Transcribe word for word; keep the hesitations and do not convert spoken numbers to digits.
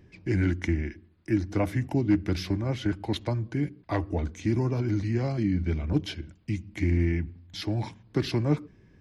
en el que el tráfico de personas es constante a cualquier hora del día y de la noche, y que son personas